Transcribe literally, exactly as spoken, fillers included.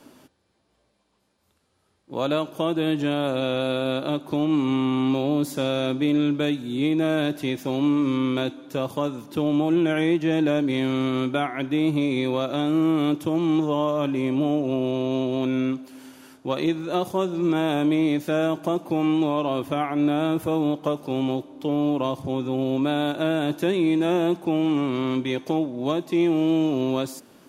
ولقد جاءكم موسى بالبينات ثم اتخذتم العجل من بعده وأنتم ظالمون وإذ أخذنا ميثاقكم ورفعنا فوقكم الطور خذوا ما آتيناكم بقوة